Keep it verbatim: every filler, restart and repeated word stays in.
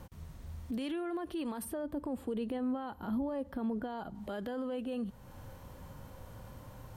ދިރިއުޅުމަކީ މައްސަލަތަކުން ފުރިގެންވާ އަހުވައެއް ކަމުގައި ބަދަލުވެގެން